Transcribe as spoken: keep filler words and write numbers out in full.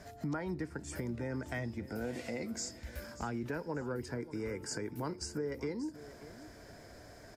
Main difference between them and your bird eggs, uh, you don't want to rotate the eggs. So once they're in,